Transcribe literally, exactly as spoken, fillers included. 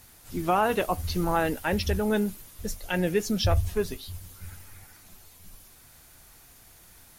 Die Wahl der optimalen Einstellungen ist eine Wissenschaft für sich.